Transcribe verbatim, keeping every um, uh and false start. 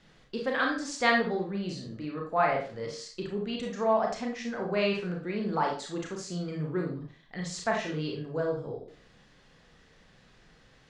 If an understandable reason be required for this, it would be to draw attention away from the green lights which were seen in the room, and especially in the well hole.